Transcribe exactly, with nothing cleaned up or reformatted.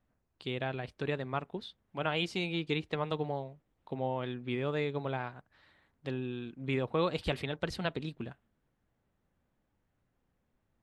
que era la historia de Marcus. Bueno, ahí si queréis te mando como, como el video de como la del videojuego. Es que al final parece una película.